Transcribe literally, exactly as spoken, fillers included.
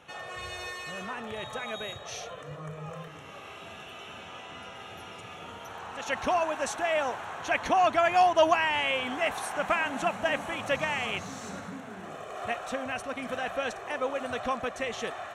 Nemanja Dangubic. Shakur with the steal. Shakur going all the way, lifts the fans off their feet again. Neptunas looking for their first ever win in the competition.